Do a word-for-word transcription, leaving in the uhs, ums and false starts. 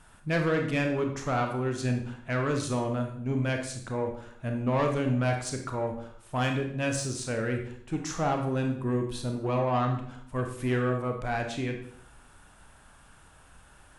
Never again would travelers in Arizona, New Mexico, and northern Mexico find it necessary to travel in groups and well armed for fear of Apache